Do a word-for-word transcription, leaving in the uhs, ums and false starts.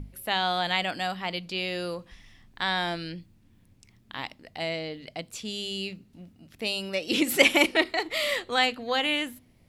Excel and I don't know how to do um, a, a T thing that you said. Like, what is